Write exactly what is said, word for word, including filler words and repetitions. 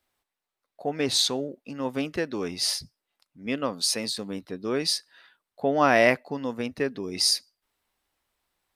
começou em noventa e dois, mil novecentos e noventa e dois, com a Eco noventa e dois.